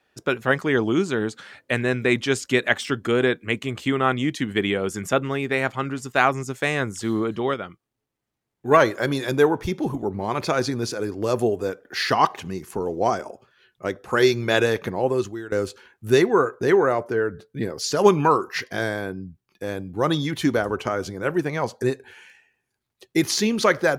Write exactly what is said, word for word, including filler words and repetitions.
but frankly are losers, and then they just get extra good at making QAnon YouTube videos, and suddenly they have hundreds of thousands of fans who adore them. Right. I mean, and there were people who were monetizing this at a level that shocked me for a while, like Praying Medic and all those weirdos. They were they were out there, you know, selling merch and and running YouTube advertising and everything else. And it it seems like that